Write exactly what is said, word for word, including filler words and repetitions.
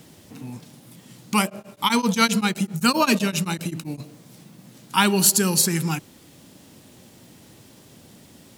But I will judge my people. Though I judge my people, I will still save my people.